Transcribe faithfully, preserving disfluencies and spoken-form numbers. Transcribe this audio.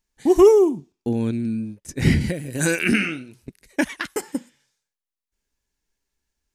Wuhu! Und